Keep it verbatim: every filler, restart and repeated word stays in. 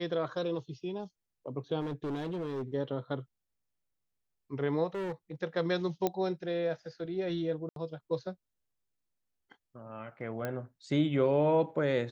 de trabajar en oficinas, aproximadamente un año, me dediqué a trabajar remoto, intercambiando un poco entre asesoría y algunas otras cosas. Ah, qué bueno. Sí, yo pues